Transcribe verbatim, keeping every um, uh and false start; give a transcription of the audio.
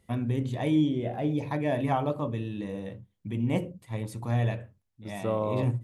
فان بيج، اي اي حاجه ليها علاقه بال بالنت هيمسكوها لك. يعني بالظبط. ايجنت